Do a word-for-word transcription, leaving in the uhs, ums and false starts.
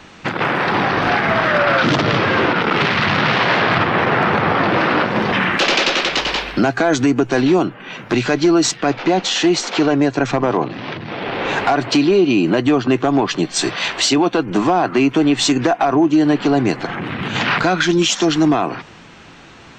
На каждый батальон приходилось по пять-шесть километров обороны. Артиллерии, надежной помощницы, всего-то два, да и то не всегда орудия на километр. Как же ничтожно мало!